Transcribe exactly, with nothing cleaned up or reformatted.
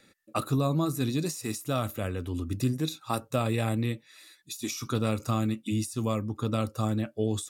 akıl almaz derecede sesli harflerle dolu bir dildir. Hatta yani işte şu kadar tane i'si var, bu kadar tane o'su